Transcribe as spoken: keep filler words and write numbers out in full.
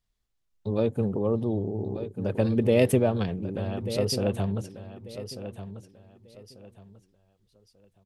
الفايكنج برضه ده كان بداياتي بقى مع المسلسلات عامة.